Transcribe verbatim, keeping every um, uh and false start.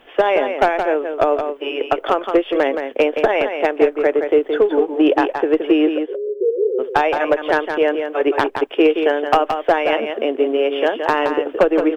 Science, part of, of the accomplishment in science can be accredited to the activities. I am a champion for the application of science in the nation and for the